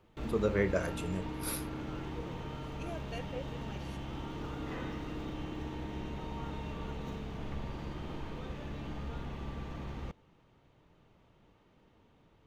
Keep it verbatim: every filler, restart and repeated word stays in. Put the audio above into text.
toda a verdade, né? E até teve mais.